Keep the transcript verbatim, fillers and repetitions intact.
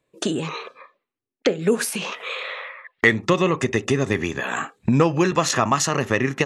¿Quién? De Lucy. En todo lo que te queda de vida, no vuelvas jamás a referirte